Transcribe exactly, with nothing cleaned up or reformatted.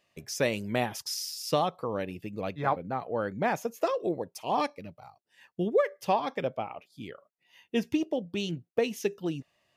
like saying masks suck or anything like yep. that, but not wearing masks. That's not what we're talking about. What we're talking about here is people being basically